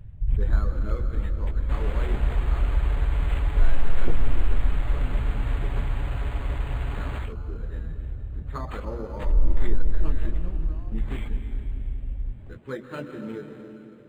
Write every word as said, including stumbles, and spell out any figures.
They have another thing called the Hawaii. Top it all off, you hear the country musicians that play country music.